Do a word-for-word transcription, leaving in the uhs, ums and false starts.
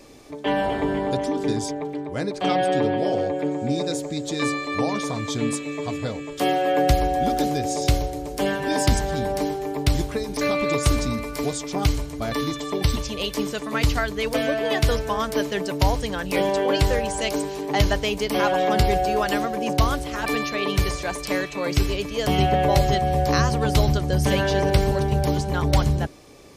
The truth is, when it comes to the war, neither speeches nor sanctions have helped. Look at this. This is Kyiv. Ukraine's capital city was struck by at least fourteen eighteen. So for my chart, they were looking at those bonds that they're defaulting on here, the twenty thirty-six, and that they did have one hundred due. And I remember these bonds have been trading in distressed territory. So the idea that they defaulted as a result of those sanctions, and of course people just not wanting that.